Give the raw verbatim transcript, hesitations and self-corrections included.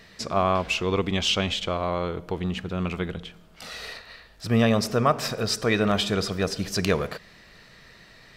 A przy odrobinie szczęścia powinniśmy ten mecz wygrać. Zmieniając temat, sto jedenaście resowiackich cegiełek.